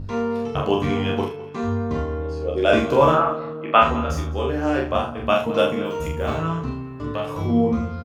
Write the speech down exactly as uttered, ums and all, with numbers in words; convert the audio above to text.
από, την εποχή. Δηλαδή τώρα υπάρχουν τα συμβόλαια, υπάρχουν τα τηλεοπτικά, υπάρχουν